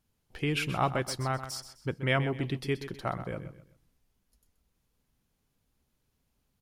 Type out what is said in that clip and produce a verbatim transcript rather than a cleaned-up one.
europäischen Arbeitsmarkts mit mehr Mobilität getan werden.